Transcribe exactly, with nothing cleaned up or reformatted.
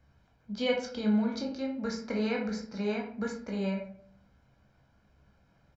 детские мультики быстрее быстрее быстрее